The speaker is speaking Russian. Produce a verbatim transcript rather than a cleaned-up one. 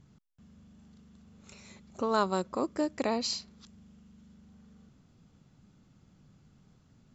клава кока краш